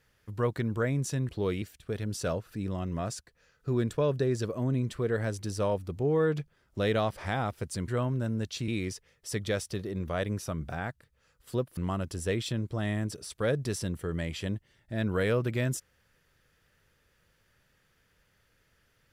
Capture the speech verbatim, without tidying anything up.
Broken Brains employee Twit himself, Elon Musk, who in twelve days of owning Twitter has dissolved the board, laid off half its employees, then the cheese, suggested inviting some back, flipped monetization plans, spread disinformation, and railed against